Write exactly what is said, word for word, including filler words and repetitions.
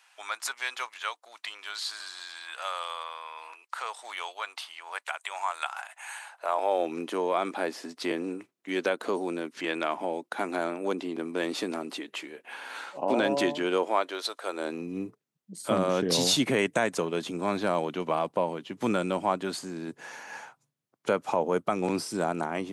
我们这边就比较固定，就是呃客户有问题我会打电话来，然后我们就安排时间约在客户那边，然后看看问题能不能现场解决。哦、不能解决的话，就是可能呃机器可以带走的情况下，我就把它抱回去；不能的话，就是再跑回办公室啊，拿一些